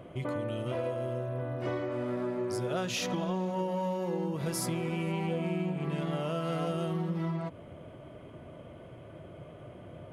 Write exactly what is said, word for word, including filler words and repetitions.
میکنم ز اشک‌ها حسینم